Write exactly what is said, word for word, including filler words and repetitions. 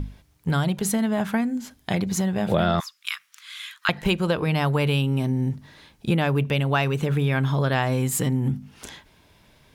ninety percent of our friends, eighty percent of our friends. Wow. Yeah. Like people that were in our wedding and, you know, we'd been away with every year on holidays and